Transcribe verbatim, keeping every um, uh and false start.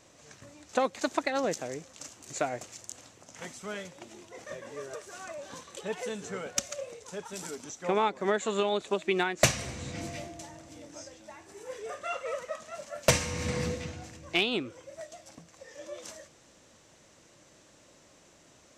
Don't get the fuck out of the way, Tyree. I'm sorry. Big swing. Hips into it. Hips into it. Just go. Come on, commercials are only supposed to be nine seconds. Aim.